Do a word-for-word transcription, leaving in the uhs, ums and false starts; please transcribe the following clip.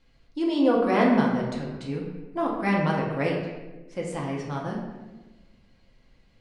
You mean your grandmother took you, not Grandmother Great, said Sally's mother.